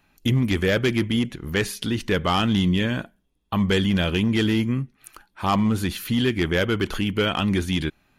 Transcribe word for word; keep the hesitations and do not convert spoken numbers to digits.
Im Gewerbegebiet westlich der Bahnlinie, am Berliner Ring gelegen, haben sich viele Gewerbebetriebe angesiedelt.